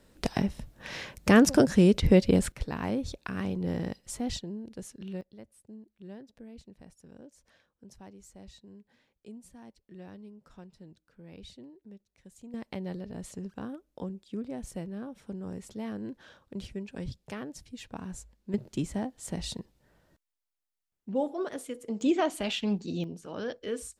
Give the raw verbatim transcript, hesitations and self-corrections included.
Dive. Ganz konkret hört ihr jetzt gleich eine Session des le- letzten Learnspiration Festivals, und zwar die Session Inside Learning Content Creation mit Christina Enderle da Silva und Julia Senner von Neues Lernen, und ich wünsche euch ganz viel Spaß mit dieser Session. Worum es jetzt in dieser Session gehen soll, ist